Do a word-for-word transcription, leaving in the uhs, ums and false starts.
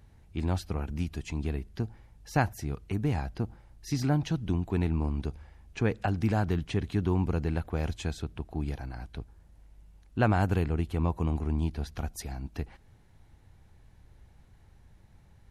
Il nostro ardito cinghialetto, sazio e beato, si slanciò dunque nel mondo, cioè al di là del cerchio d'ombra della quercia sotto cui era nato. La madre lo richiamò con un grugnito straziante.